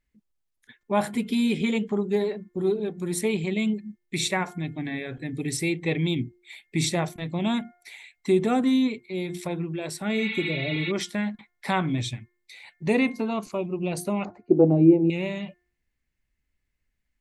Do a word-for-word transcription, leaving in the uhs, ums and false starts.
وقتی که هیلینگ پروسه هیلینگ پیشرفت میکنه یا پروسه ترمیم پیشرفت میکنه، تعداد فایبروبلاست هایی که در حال رشد کم میشه. در ابتدا فایبروبلاست ها وقتی که به نایه میه